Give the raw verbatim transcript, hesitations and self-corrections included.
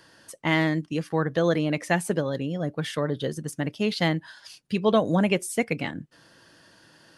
and the affordability and accessibility, like with shortages of this medication, people don't want to get sick again.